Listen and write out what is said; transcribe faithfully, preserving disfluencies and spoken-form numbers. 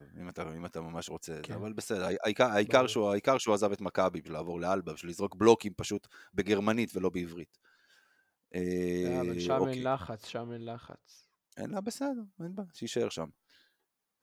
אם אתה, אם אתה ממש רוצה, כן. אבל בסדר, העיקר, העיקר, שהוא, העיקר שהוא עזב את מכבי, בשביל לעבור לאלבה, בשביל לזרוק בלוקים פשוט בגרמנית ולא בעברית. אבל שם אין לחץ, שם אין לחץ. אין לה בסדר, אין בה, שישאר שם.